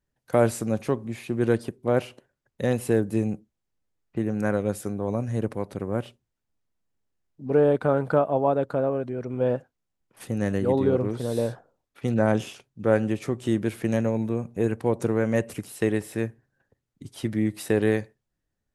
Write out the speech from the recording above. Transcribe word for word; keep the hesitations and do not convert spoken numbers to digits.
Karşısında çok güçlü bir rakip var. En sevdiğin filmler arasında olan Harry Potter var. Buraya kanka Avada Kedavra diyorum ve Finale yolluyorum gidiyoruz. finale. Final bence çok iyi bir final oldu. Harry Potter ve Matrix serisi iki büyük seri.